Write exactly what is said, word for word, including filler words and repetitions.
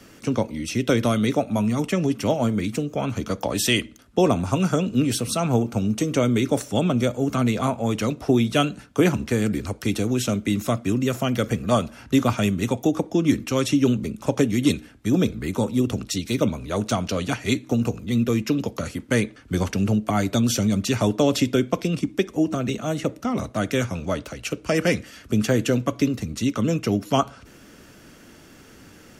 中國如此對待美國盟友，將會阻礙美中關係嘅改善。布林肯喺五月十三號同正在美國訪問嘅澳大利亞外長佩恩舉行嘅聯合記者會上邊發表呢一番嘅評論。呢個係美國高級官員再次用明確嘅語言表明美國要同自己嘅盟友站在一起，共同應對中國嘅脅迫。美國總統拜登上任之後多次對北京脅迫澳大利亞以及加拿大嘅行為提出批評，並且係將北京停止咁樣做法